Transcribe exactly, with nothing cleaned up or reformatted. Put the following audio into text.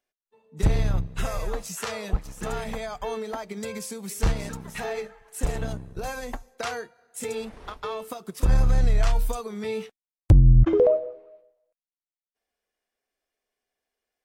Damn, huh, what you saying? My hair on me like a nigga Super Saiyan. Hey, ten, eleven, thirteen. I don't fuck with twelve and they don't fuck with me.